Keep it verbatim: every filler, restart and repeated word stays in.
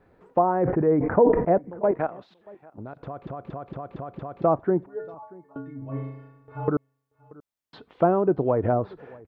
five today, Coke at the White House. I'm not talking, talk, talk, talk, talk, talk, soft drink. Powder found at the White House.